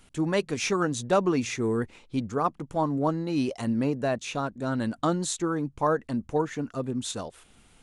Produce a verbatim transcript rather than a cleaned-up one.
To make assurance doubly sure, he dropped upon one knee and made that shotgun an unstirring part and portion of himself.